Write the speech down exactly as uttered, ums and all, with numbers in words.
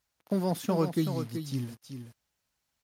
Convention recueillie, dit-il.